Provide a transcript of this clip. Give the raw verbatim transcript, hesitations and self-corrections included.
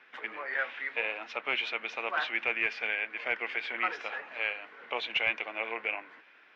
Quindi eh, non sapevo ci sarebbe stata la possibilità di essere di fare il professionista, eh, però sinceramente quando era all'Olbia non,